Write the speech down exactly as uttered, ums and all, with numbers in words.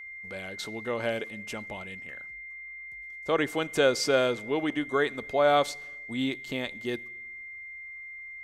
bag. So we'll go ahead and jump on in here. Tony Fuentes says, will we do great in the playoffs? We can't get